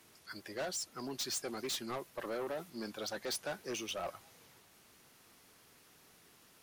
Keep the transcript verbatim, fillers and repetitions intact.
antigàs amb un sistema addicional per beure mentre aquesta és usada.